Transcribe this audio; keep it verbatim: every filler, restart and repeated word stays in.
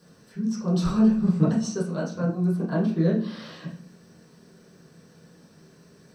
Gefühlskontrolle, weil sich das manchmal so ein bisschen anfühlt.